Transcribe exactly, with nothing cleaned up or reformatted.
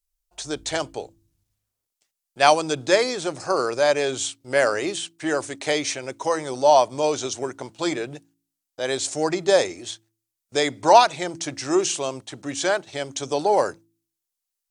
to the temple. Now when the days of her, that is Mary's, purification according to the law of Moses were completed, that is forty days, they brought him to Jerusalem to present him to the Lord.